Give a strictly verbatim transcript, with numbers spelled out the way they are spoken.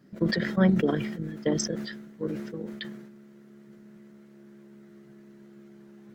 Or to find life in the desert, Roy thought.